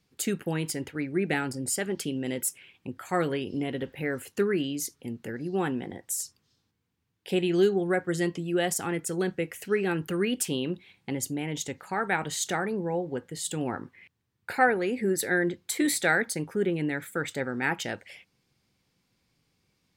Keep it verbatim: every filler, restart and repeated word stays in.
two points and three rebounds in seventeen minutes, and Carly netted a pair of threes in thirty-one minutes. Katie Lou will represent the U S on its Olympic three on three team and has managed to carve out a starting role with the Storm. Carly, who's earned two starts, including in their first ever matchup,